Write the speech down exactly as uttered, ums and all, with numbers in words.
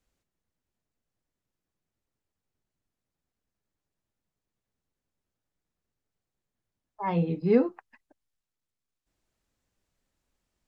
Aí, viu?